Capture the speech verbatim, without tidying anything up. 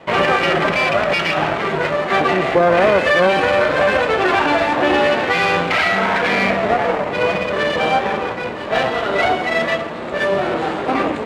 Badass, man.